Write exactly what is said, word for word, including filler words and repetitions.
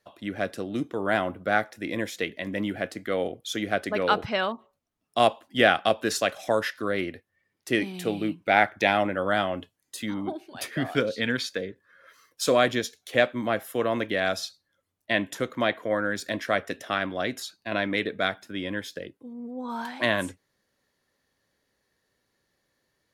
you had to loop around back to the interstate, and then you had to go. So you had to like go uphill, up, yeah, up this like harsh grade to Dang. to loop back down and around to oh to gosh. the interstate. So I just kept my foot on the gas and took my corners and tried to time lights, and I made it back to the interstate. What? And